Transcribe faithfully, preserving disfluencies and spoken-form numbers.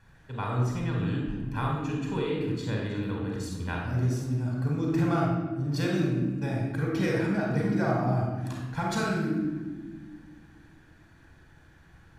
사십삼 명을 다음 주 초에 교체할 예정이라고 밝혔습니다. 알겠습니다. 근무 태만 이제는 네 그렇게 하면 안 됩니다. 감찰